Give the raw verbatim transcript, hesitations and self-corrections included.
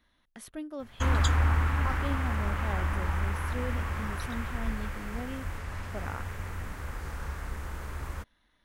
A sprinkle of hair popping on their heads as they stood in the sunshine looking ready to put off.